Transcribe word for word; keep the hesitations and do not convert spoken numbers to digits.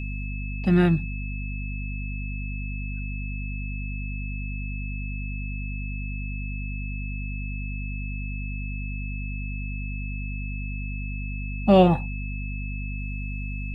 تمام. اه.